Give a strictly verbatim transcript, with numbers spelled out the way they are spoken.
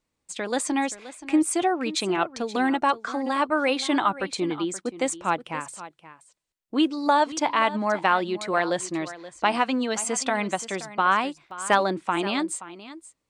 Listeners, consider reaching out to learn about collaboration opportunities with this podcast. We'd love to add more value to our listeners by having you assist our investors buy, sell, and finance.